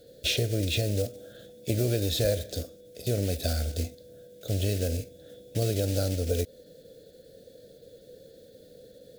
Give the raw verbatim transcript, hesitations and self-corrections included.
discepoli dicendo: il luogo è deserto ed è ormai tardi, congedali, in modo che andando per